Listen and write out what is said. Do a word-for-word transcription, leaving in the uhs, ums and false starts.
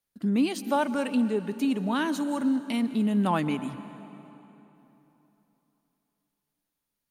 It meast warber yn de betiide moarnsoeren en yn 'e neimiddei.